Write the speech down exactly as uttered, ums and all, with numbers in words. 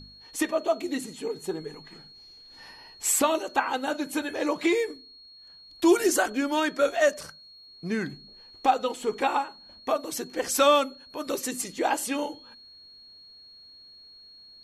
C'est pas toi qui décides sur le Tselem Elohim. Sans la ta'ana de Tselem Elohim, tous les arguments ils peuvent être nuls. Pas dans ce cas, pas dans cette personne, pas dans cette situation.